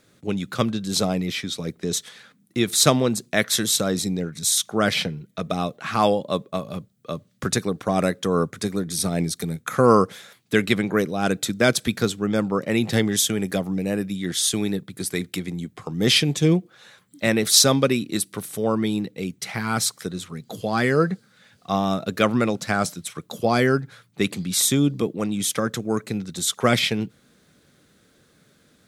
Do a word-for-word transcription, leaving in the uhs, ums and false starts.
when you come to design issues like this, if someone's exercising their discretion about how a, a, a particular product or a particular design is going to occur, they're given great latitude. That's because, remember, anytime you're suing a government entity, you're suing it because they've given you permission to. And if somebody is performing a task that is required, uh, a governmental task that's required, they can be sued. But when you start to work into the discretion,